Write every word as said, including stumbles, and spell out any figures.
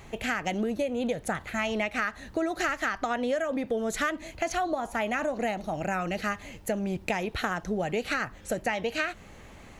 ค่ะกันมื้อเย็นนี้เดี๋ยวจัดให้นะคะคุณลูกค้าค่ะตอนนี้เรามีโปรโมชั่นถ้าเช่ามอไซค์หน้าโรงแรมของเรานะคะจะมีไกด์พาทัวร์ด้วยค่ะสนใจไหมคะ